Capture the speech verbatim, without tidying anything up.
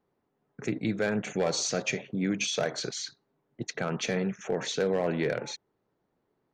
The event was such a huge success, it continued for several years.